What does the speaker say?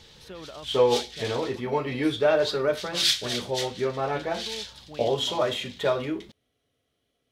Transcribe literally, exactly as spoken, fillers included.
So, you know, if you want to use that as a reference when you hold your maraca, also I should tell you